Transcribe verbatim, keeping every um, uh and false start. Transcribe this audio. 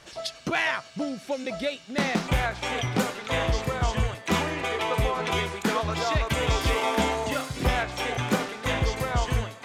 Bow! Move from the gate now. Cash shit jumping all around me. It's the money, we call it check. Cash shit jumping all around me.